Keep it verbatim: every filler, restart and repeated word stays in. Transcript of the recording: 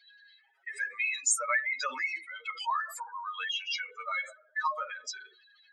if it means that I need to leave and depart from a relationship that I've covenanted,